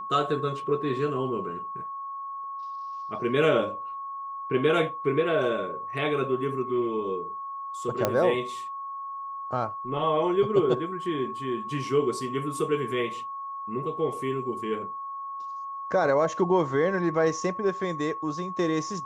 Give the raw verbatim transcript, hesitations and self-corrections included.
Não tava tentando te proteger, não, meu bem. A primeira, primeira, primeira regra do livro do Maquiavel? sobrevivente. Ah, Não, é um livro, livro de, de, de jogo, assim, livro do sobrevivente. Nunca confie no governo. cara, eu acho que o governo ele vai sempre defender os interesses